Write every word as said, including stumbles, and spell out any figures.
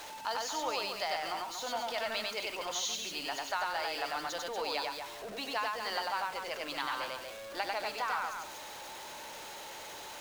Al suo interno sono chiaramente riconoscibili la stalla e la mangiatoia, ubicate nella parte terminale. La cavità